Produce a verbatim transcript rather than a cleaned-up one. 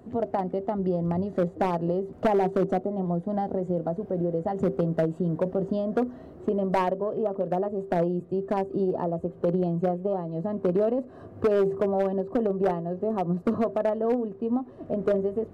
Importante también manifestarles que a la fecha tenemos unas reservas superiores al setenta y cinco por ciento, sin embargo, y de acuerdo a las estadísticas y a las experiencias de años anteriores, pues como buenos colombianos dejamos todo para lo último, entonces es